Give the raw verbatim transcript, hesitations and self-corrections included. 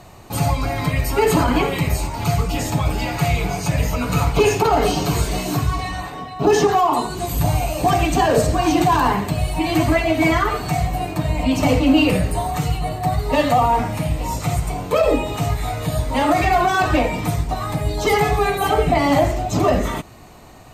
Spytanie. Kick push. Push them on. Point your toes, squeeze your thigh. If you need to bring it down, you take it here. Good, Laura. Woo. Now we're gonna rock it. Jennifer Lopez twist.